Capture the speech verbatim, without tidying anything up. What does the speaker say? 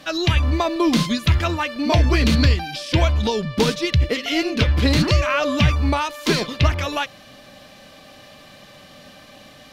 I like my movies like I like my women. Short, low budget, and independent. I like my film like I like